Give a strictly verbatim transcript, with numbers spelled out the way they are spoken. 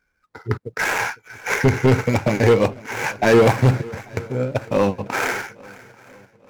ايوه، ايوه. اه.